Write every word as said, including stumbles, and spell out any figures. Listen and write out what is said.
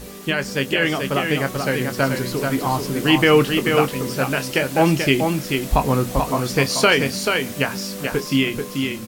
You know, as I say, gearing up for that big episode in terms of sort of the art of the rebuild. rebuild. So let's get on to part one of the podcast. So, yes, put to you.